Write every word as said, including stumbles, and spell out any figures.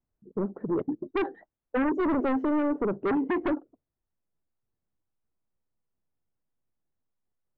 그렇군요. 음식이 좀 실망스럽게.